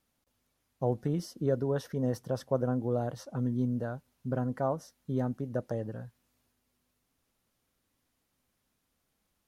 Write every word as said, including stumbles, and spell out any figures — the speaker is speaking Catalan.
Al pis hi ha dues finestres quadrangulars amb llinda, brancals i ampit de pedra.